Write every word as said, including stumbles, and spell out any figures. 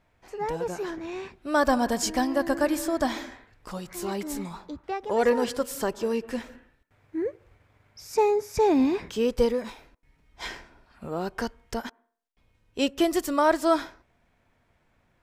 だがまだまだ時間がかかりそうだ。こいつはいつも俺の一つ先を行く。ん？先生？聞いてる。わかった。一軒ずつ回るぞ。